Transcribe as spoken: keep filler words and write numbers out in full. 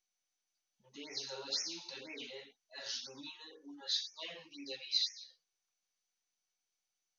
Des de la Ciutadella es domina una esplèndida vista.